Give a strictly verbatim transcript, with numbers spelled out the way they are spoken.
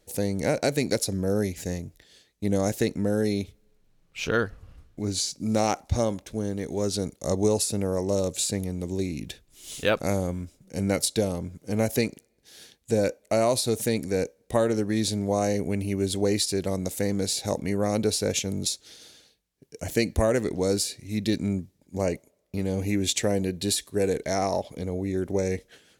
thing. I, I think that's a Murray thing. You know, I think Murray sure was not pumped when it wasn't a Wilson or a Love singing the lead. Yep. Um, and that's dumb. And I think that, I also think that part of the reason why when he was wasted on the famous Help Me Rhonda sessions, I think part of it was he didn't like, you know, he was trying to discredit Al in a weird way